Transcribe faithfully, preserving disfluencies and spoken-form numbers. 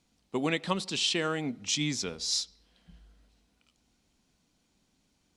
But when it comes to sharing Jesus,